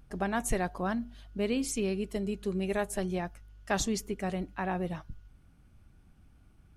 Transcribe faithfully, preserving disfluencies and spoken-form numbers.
banatzerakoan bereizi egiten ditu migratzaileak, kasuistikaren arabera.